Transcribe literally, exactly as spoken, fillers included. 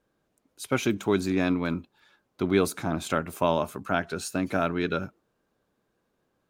especially towards the end when the wheels kind of started to fall off of practice. Thank God we had a